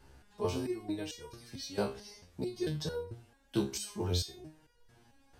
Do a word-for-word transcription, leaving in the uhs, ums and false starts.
Posa d'il·luminació artificial mitjançant tubs fluorescents.